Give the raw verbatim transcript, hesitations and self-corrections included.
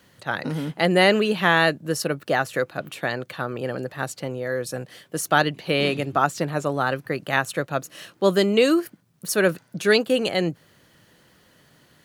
time. Mm-hmm. And then we had the sort of gastropub trend come, you know, in the past ten years, and the Spotted Pig, mm-hmm. and Boston has a lot of great gastropubs. Well, the new sort of drinking and